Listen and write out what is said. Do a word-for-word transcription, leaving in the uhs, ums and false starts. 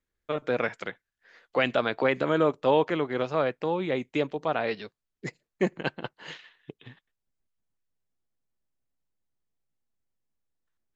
Terrestre. Cuéntame, cuéntamelo todo, que lo quiero saber todo y hay tiempo para ello.